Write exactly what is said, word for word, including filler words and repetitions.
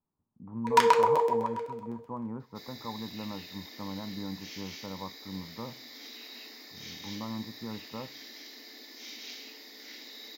bundan daha olaysız bir son yarış zaten kabul edilemez muhtemelen bir önceki yarışlara baktığımızda. Bundan önceki yarışlar